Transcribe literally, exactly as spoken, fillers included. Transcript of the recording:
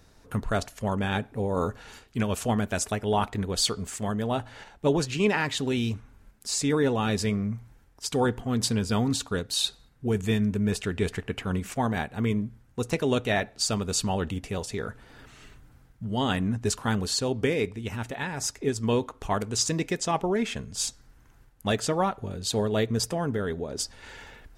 compressed format or, you know, a format that's like locked into a certain formula. But was Gene actually serializing story points in his own scripts within the Mister District Attorney format? I mean, let's take a look at some of the smaller details here. One, this crime was so big that you have to ask, is Moak part of the syndicate's operations? Like Surratt was, or like Miss Thornberry was.